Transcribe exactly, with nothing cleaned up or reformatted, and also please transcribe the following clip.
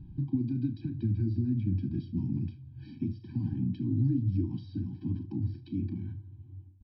Look what the detective has led you to this moment. It's time to rid yourself of Oathkeeper.